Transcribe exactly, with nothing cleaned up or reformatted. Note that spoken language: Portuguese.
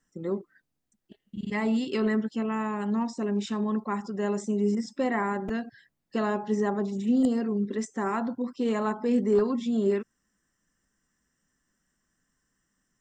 entendeu? E aí eu lembro que ela, nossa, ela me chamou no quarto dela assim desesperada, porque ela precisava de dinheiro emprestado, porque ela perdeu o dinheiro.